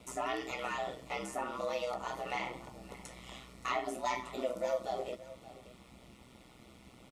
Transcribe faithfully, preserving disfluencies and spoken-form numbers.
son and my and some loyal other men. I was left in a rowboat.